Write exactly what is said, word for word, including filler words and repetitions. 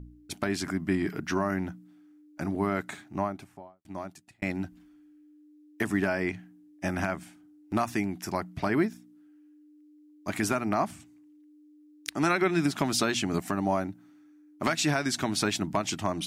Just basically be a drone and work nine to five, nine to ten every day and have nothing to like play with? Like, is that enough? And then I got into this conversation with a friend of mine. I've actually had this conversation a bunch of times